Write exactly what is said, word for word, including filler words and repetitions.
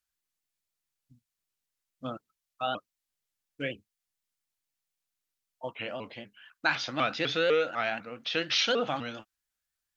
嗯，呃，对。OK OK，那什么，其实，哎呀，就其实吃的方面呢